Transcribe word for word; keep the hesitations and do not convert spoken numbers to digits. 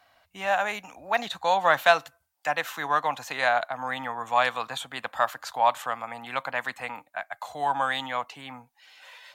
Yeah, I mean, when he took over, I felt that if we were going to see a, a Mourinho revival, this would be the perfect squad for him. I mean, you look at everything, a, a core Mourinho team,